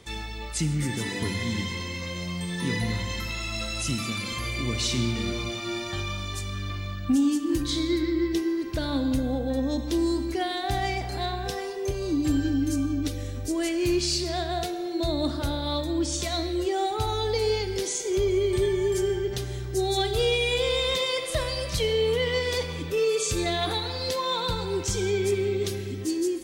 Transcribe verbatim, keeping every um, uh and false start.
今日的回忆永远记在我心里。明知道我不该爱你，为什么好想要联系？我也曾决意想忘记。